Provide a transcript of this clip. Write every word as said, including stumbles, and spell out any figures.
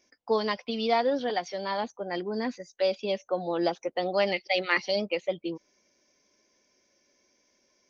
con actividades relacionadas con algunas especies como las que tengo en esta imagen, que es el tiburón.